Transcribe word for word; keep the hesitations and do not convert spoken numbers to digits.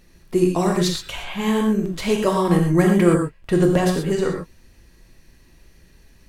the artist can take on and render to the best of his or